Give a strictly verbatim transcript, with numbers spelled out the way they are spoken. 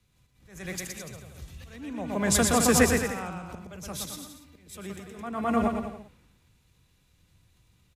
Desde el exterior. Por ahí mismo comenzó entonces esta conversación. Solito, mano a mano.